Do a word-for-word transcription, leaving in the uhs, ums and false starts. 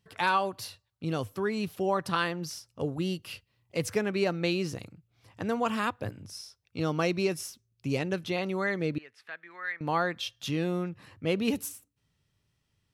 out, you know, three, four times a week. It's going to be amazing. And then what happens? You know, maybe it's the end of January, maybe it's February, March, June, maybe it's